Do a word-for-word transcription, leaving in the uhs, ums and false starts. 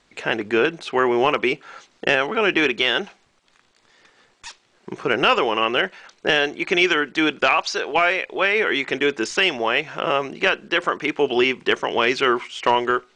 kind of good. It's where we want to be. And we're going to do it again. And put another one on there. And you can either do it the opposite way, way or you can do it the same way. Um, you got different people believe different ways are stronger.